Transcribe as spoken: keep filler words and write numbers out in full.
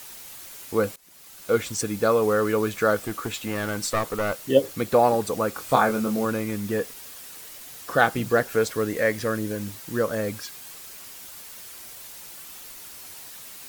with Ocean City, Delaware. We'd always drive through Christiana and stop at that yep. McDonald's at like five in the morning and get crappy breakfast where the eggs aren't even real eggs.